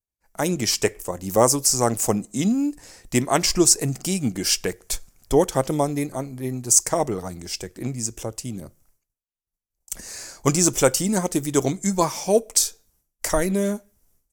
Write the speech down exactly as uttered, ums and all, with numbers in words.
eingesteckt war. Die war sozusagen von innen dem Anschluss entgegengesteckt. Dort hatte man den, den, das Kabel reingesteckt, in diese Platine. Und diese Platine hatte wiederum überhaupt keine